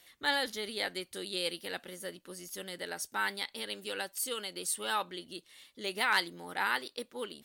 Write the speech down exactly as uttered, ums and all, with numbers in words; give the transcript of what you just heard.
Ma l'Algeria ha detto ieri che la presa di posizione della Spagna era in violazione dei suoi obblighi legali, morali e politici.